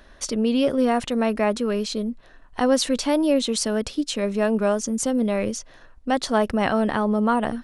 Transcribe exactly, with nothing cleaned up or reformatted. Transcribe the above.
Immediately after my graduation, I was for ten years or so a teacher of young girls in seminaries, much like my own alma mater.